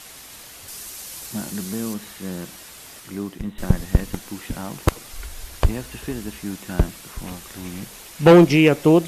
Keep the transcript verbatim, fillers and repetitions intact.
Now the bill is uh, glued inside the head and pushed out. You have to fit it a few times before gluing it. Bom dia a todos.